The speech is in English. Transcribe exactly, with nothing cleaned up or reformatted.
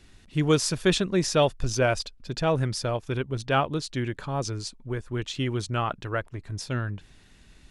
He was sufficiently self-possessed to tell himself that it was doubtless due to causes with which he was not directly concerned.